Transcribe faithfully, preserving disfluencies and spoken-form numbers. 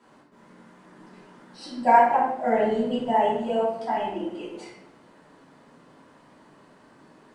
She got up early with the idea of trying it.